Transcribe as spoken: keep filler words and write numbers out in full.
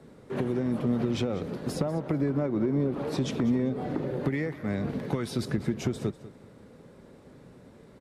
поведението на държавата. Само преди една година всички ние приехме кой с какви чувства